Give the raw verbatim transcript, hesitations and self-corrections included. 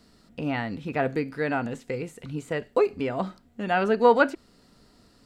And he got a big grin on his face, and he said, oatmeal. And I was like, well, what's